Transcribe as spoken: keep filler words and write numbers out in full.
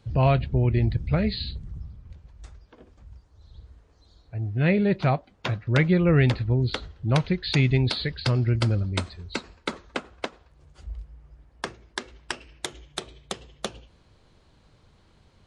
barge board into place and nail it up at regular intervals not exceeding six hundred millimeters.